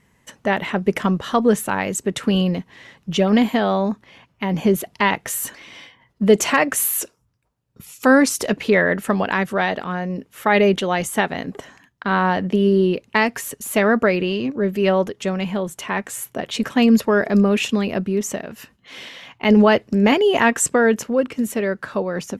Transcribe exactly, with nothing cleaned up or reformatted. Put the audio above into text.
that have become publicized between Jonah Hill and his ex. The texts first appeared, from what I've read, on Friday, July seventh. Uh, the ex, Sarah Brady, revealed Jonah Hill's texts that she claims were emotionally abusive and what many experts would consider coercive